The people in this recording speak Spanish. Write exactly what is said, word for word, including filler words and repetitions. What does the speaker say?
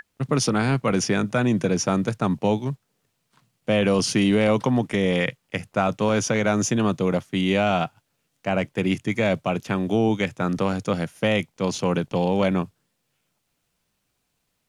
Los personajes me parecían tan interesantes tampoco, pero sí veo como que está toda esa gran cinematografía característica de Park Chan-wook, que están todos estos efectos, sobre todo, bueno,